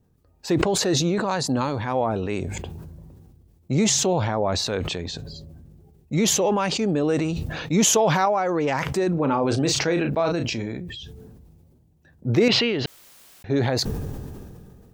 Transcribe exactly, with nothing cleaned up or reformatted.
See, Paul says, you guys know how I lived. You saw how I served Jesus. You saw my humility. You saw how I reacted when I was mistreated by the Jews. This is who has